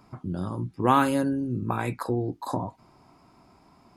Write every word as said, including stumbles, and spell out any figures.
partner Brian Michael Cox.